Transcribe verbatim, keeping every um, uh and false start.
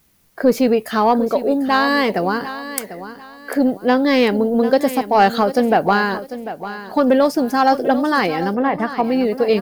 คือชีวิตเขาอะมึงก็อุ้มได้แต่ว่าคือแล้วไงอะมึงมึงก็จะสปอยเขาจนแบบว่าคนเป็นโรคซึมเศร้าแล้วแล้วเมื่อไหร่อะแล้วเมื่อไหร่ถ้าเขาไม่อยู่ในตัวเอง